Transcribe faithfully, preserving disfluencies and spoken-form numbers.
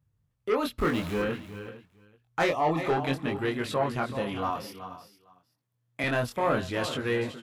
It was pretty good. I always go against McGregor, so I was happy that he lost. And as far as yesterday,